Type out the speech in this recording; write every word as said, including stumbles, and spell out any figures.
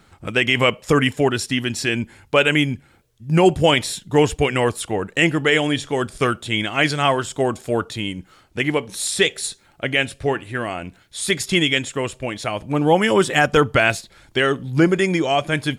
Uh, they gave up thirty-four to Stevenson. But, I mean, no points Grosse Pointe North scored. Anchor Bay only scored thirteen. Eisenhower scored fourteen. They gave up six against Port Huron, sixteen against Grosse Pointe South. When Romeo is at their best, they're limiting the offensive